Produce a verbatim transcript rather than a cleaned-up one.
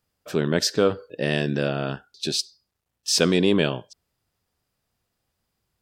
if you're in Mexico, and uh, just send me an email.